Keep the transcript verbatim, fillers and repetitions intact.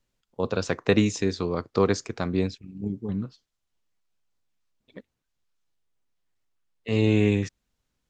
otras actrices o actores que también son muy buenos. Eh,